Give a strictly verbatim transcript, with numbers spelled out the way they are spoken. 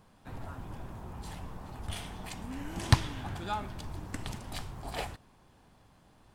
교장.